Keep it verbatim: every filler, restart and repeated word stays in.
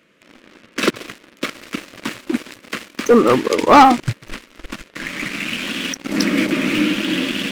怎么了？